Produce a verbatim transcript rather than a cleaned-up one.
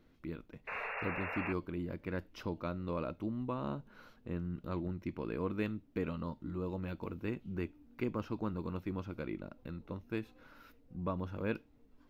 pierde. Yo al principio creía que era chocando a la tumba en algún tipo de orden, pero no. Luego me acordé de qué pasó cuando conocimos a Karina. Entonces vamos a ver